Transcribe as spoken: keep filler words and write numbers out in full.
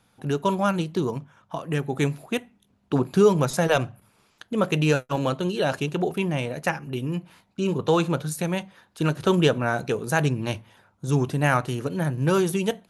Cái đứa con ngoan lý tưởng họ đều có khiếm khuyết, tổn thương và sai lầm. Nhưng mà cái điều mà tôi nghĩ là khiến cái bộ phim này đã chạm đến tim của tôi khi mà tôi xem ấy, chính là cái thông điệp là kiểu gia đình này dù thế nào thì vẫn là nơi duy nhất